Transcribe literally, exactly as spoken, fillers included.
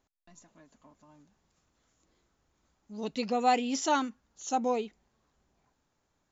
вот и говори сам с собой